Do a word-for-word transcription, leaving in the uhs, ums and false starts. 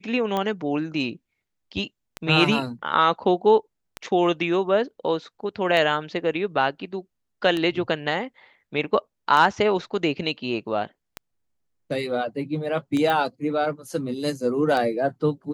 उन्होंने बोल दी कि हाँ मेरी हाँ आंखों को छोड़ दियो बस, और उसको थोड़ा आराम से करियो, बाकी तू कर ले जो करना है। मेरे को आस है उसको देखने की एक बार। सही बात है कि मेरा पिया आखिरी बार मुझसे मिलने जरूर आएगा, तो